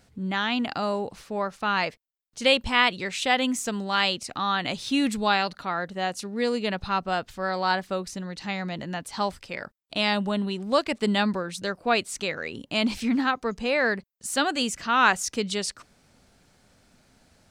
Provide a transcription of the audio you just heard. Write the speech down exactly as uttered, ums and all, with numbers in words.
nine oh four five. Today, Pat, you're shedding some light on a huge wild card that's really going to pop up for a lot of folks in retirement, and that's healthcare. And when we look at the numbers, they're quite scary. And if you're not prepared, some of these costs could just